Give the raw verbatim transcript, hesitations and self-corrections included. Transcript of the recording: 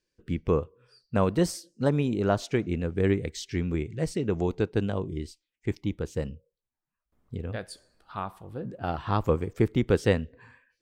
people. Now, just let me illustrate in a very extreme way. Let's say the voter turnout is fifty percent. You know, that's half of it. Uh, half of it, fifty percent.